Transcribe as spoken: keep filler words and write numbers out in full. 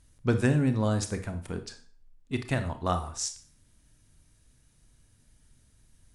But therein lies the comfort. It cannot last.